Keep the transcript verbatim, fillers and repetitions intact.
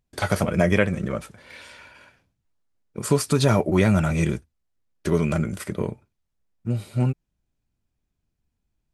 高さまで投げられないんで、まず。そうすると、じゃあ、親が投げるってことになるんですけど、もうほん